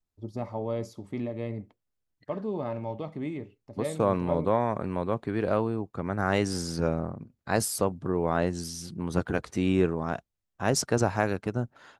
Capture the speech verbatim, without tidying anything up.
دكتور زي حواس وفي الاجانب. برضو يعني موضوع كبير، انت بص، فاهم، هو متطور. الموضوع الموضوع كبير قوي، وكمان عايز آه، عايز صبر، وعايز مذاكرة كتير، وعايز كذا حاجة كده.